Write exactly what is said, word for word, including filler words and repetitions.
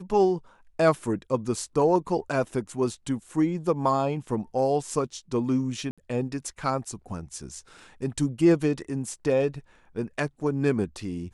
principal effort of the Stoical ethics was to free the mind from all such delusion and its consequences, and to give it instead an equanimity